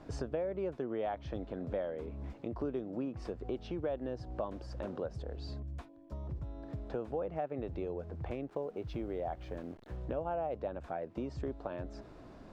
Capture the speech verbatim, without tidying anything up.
The severity of the reaction can vary, including weeks of itchy redness, bumps, and blisters. To avoid having to deal with a painful, itchy reaction, know how to identify these three plants